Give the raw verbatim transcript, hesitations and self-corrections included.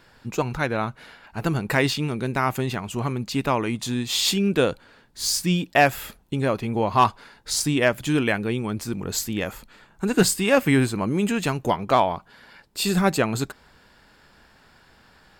状态的啦，啊，他们很开心的跟大家分享说，他们接到了一支新的 C F， 应该有听过哈 ，C F 就是两个英文字母的 C F。那这个 C F 又是什么？明明就是讲广告啊，其实他讲的是